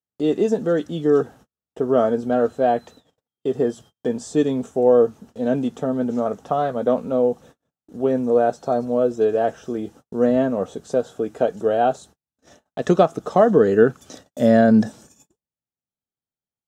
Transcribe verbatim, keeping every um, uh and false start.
it isn't very eager to run. As a matter of fact, it has been sitting for an undetermined amount of time. I don't know when the last time was that it actually ran or successfully cut grass. I took off the carburetor, and